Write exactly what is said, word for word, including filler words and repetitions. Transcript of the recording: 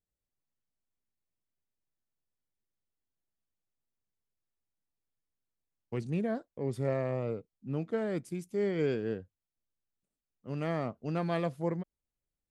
Pues mira, o sea, nunca existe una, una mala forma.